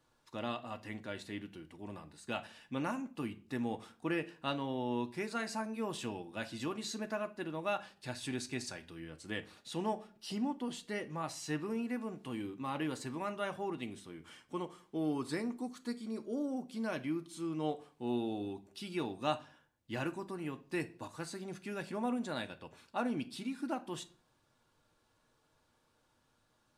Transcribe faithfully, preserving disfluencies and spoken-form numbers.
から展開しているというところなんですが、まあ、なんといってもこれあの経済産業省が非常に進めたがっているのがキャッシュレス決済というやつで、その肝として、まあ、セブンイレブンという、まあ、あるいはセブン&アイ・ホールディングスというこの全国的に大きな流通の企業がやることによって爆発的に普及が広まるんじゃないかと、ある意味切り札として